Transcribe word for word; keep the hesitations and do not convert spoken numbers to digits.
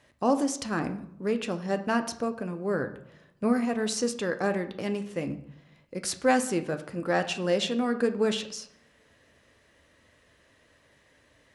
All this time, Rachel had not spoken a word, nor had her sister uttered anything expressive of congratulation or good wishes.